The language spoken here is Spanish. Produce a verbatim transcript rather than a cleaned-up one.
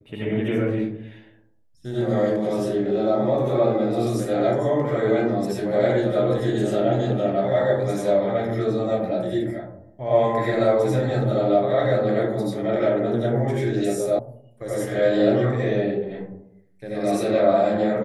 ¿Qué quieres decir? Sí, no, imposible. La moto, al menos usted la compra y bueno, si puede evitar utilizarla mientras la paga, pues se ahorra incluso una plática. Aunque la use mientras la paga, no le consume realmente mucho y ya está. Pues creería yo que, que no se le va a dañar.